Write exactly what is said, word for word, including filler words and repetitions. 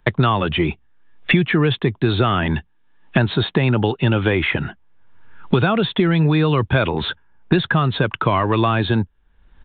technology, futuristic design, and sustainable innovation. Without a steering wheel or pedals, this concept car relies in